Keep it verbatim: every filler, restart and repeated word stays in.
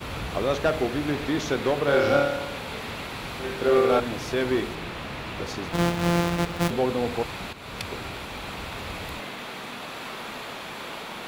Ali znaš kako, u Bibliji piše, dobra je žena, treba da radi na sebi, da se Bog da mu pomoći.